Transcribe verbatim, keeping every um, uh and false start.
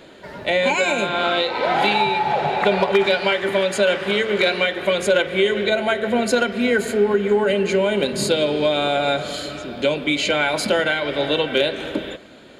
And hey. uh, the, the, we've got microphones set up here, we've got a microphone set up here, we've got a microphone set up here for your enjoyment. So uh, don't be shy. I'll start out with a little bit.